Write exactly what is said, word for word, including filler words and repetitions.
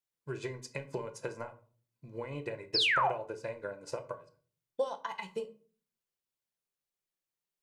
regime's influence has not waned any despite all this anger and this uprising. Well, I, I think